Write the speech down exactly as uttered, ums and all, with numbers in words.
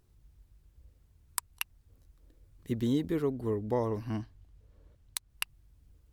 Bibinii bi regoro bɔɔlo ho.